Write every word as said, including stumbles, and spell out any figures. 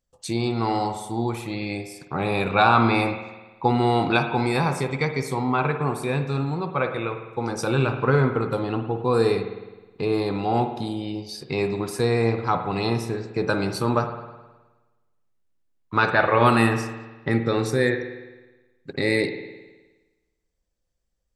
chinos, sushis, eh, ramen, como las comidas asiáticas que son más reconocidas en todo el mundo para que los comensales las prueben, pero también un poco de eh, mokis, eh, dulces japoneses, que también son bas- macarrones. Entonces, eh,